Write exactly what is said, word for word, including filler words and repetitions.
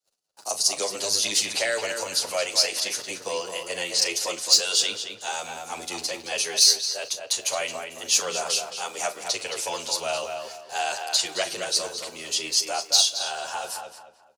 Obviously, government has a duty of care when it comes to providing safety for people in, in any state-funded facility, um, and we do take measures uh, to, to try and ensure that. And we have a particular fund as well uh, to recognise local communities that uh, have